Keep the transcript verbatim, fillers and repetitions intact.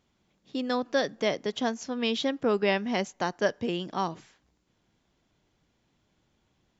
he noted that the transformation programme has started paying off